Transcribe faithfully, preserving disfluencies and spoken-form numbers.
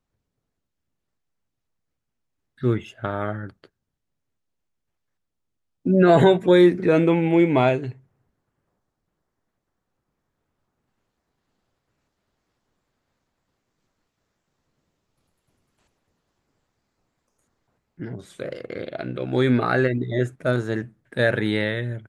Sushard. No, pues yo ando muy mal. No sé, ando muy mal en estas, el Terrier.